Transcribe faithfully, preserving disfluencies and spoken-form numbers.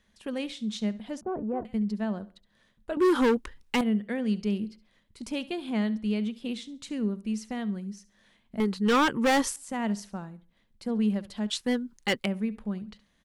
This relationship has not yet been developed, but we hope, at an early date, to take in hand the education too of these families, and not rest satisfied till we have touched them at every point.